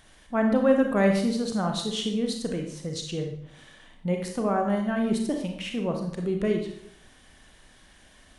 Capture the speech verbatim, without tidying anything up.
"Wonder whether Gracie's as nice as she used to be," says Jim. "Next to Eileen I used to think she wasn't to be beat."